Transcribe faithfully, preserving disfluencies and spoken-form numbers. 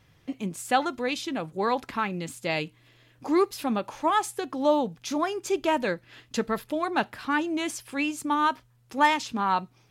In celebration of World Kindness Day, groups from across the globe joined together to perform a kindness freeze mob, flash mob,